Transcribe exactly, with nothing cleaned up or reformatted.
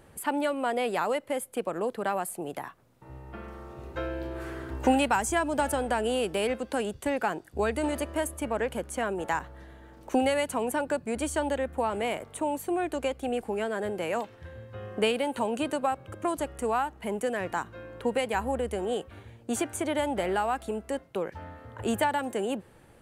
삼 년 만에 야외 페스티벌로 돌아왔습니다. 국립아시아문화전당이 내일부터 이틀간 월드뮤직 페스티벌을 개최합니다. 국내외 정상급 뮤지션들을 포함해 총 스물두 개 팀이 공연하는데요. 내일은 덩기드밥 프로젝트와 밴드날다, 도벳 야호르 등이, 이십칠 일엔 넬라와 김뜻돌, 이자람 등이